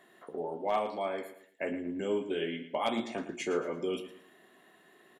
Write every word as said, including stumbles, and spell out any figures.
or wildlife, and you know the body temperature of those